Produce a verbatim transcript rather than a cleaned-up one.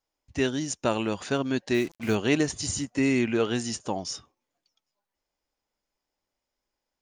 caractérisent par leur fermeté, leur élasticité et leur résistance.